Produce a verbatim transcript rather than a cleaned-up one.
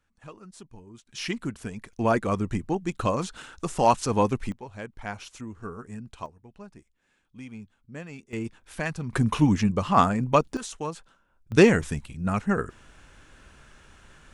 Helen supposed she could think like other people because the thoughts of other people had passed through her in tolerable plenty, leaving many a phantom conclusion behind, but this was their thinking, not her.